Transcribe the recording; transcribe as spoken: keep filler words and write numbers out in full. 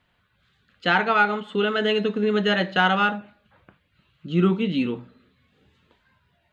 चार का भाग हम सोलह में देंगे तो कितनी बच जा रहा है, चार बार जीरो की जीरो,